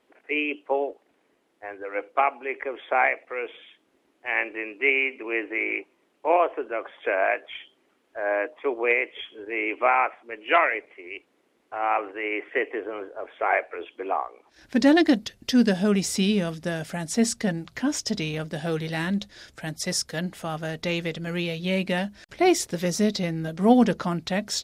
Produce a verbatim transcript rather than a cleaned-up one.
people and the Republic of Cyprus, and indeed with the Orthodox Church, uh, to which the vast majority of the citizens of Cyprus belong. The delegate to the Holy See of the Franciscan Custody of the Holy Land, Franciscan Father David Maria Jaeger, placed the visit in the broader context